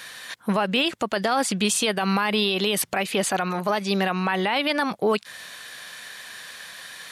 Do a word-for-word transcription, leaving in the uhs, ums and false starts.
В обеих попадалась беседа Марии Ли с профессором Владимиром Малявиным о